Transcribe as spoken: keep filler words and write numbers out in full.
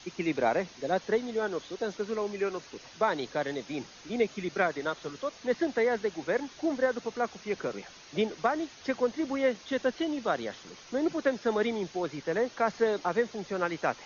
echilibrare, de la trei milioane opt sute am scăzut la un milion opt sute. Banii care ne vin din echilibrare din absolut tot ne sunt tăiați de guvern cum vrea după placul fiecăruia. Din banii ce contribuie cetățenii Variașului. Noi nu putem să mărim impozitele ca să avem funcționalitate.